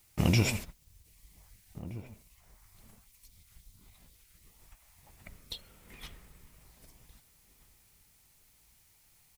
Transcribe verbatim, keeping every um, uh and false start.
No, giusto. No, giusto.